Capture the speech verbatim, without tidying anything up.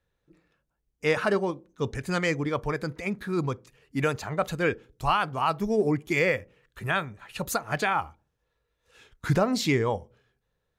에 하려고 그 베트남에 우리가 보냈던 탱크 뭐 이런 장갑차들 다 놔두고 올게. 그냥 협상하자. 그 당시에요.